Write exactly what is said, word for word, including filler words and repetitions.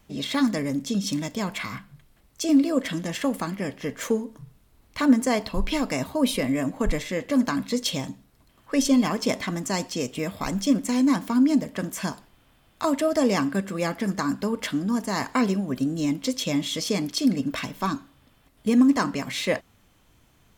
以上的人进行了调查，近六成的受访者指出，他们在投票给候选人或者是政党之前，会先了解他们在解决环境灾难方面的政策。澳洲的两个主要政党都承诺在二零五零年之前实现净零排放。联盟党表示，